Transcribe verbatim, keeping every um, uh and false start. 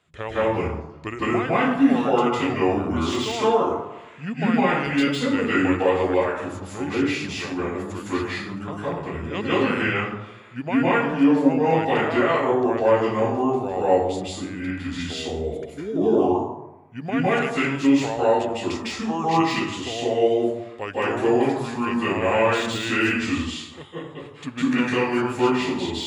Pelin, but it, but it might be hard to know where to start. You might, you might be intimidated by the lack of information surrounding the friction of your company. On the other hand, you might, you might be overwhelmed by data or by the number of problems that need to be solved. Or you might, you might think those problems are too urgent to solve by going through the nine stages to becoming frictionless.